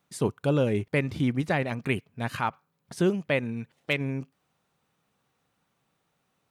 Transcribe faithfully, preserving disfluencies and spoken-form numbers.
สุดก็เลยเป็นทีมวิจัยในอังกฤษนะครับซึ่งเป็นเป็น